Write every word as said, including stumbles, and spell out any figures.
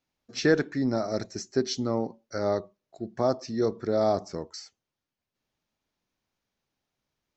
Cierpi na artystyczną eakupatio praecox.